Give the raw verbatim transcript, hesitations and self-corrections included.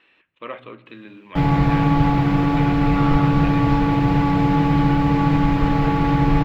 فرحت قلت للمعلم